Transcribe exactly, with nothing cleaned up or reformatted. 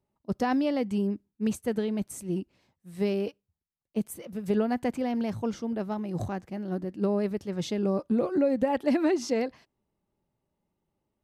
אותם ילדים מסתדרים אצלי, ו... ולא נתתי להם לאכול שום דבר מיוחד, כן? לא, לא אוהבת לבשל, לא, לא, לא יודעת לבשל.